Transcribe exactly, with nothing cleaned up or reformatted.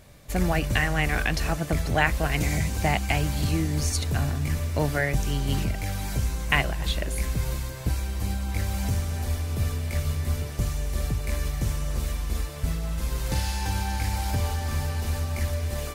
some white eyeliner on top of the black liner that I used um, over the eyelashes.